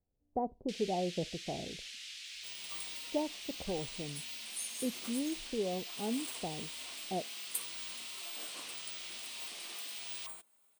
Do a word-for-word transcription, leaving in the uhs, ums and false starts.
Back to today's episode. Just a caution, if you feel unsafe at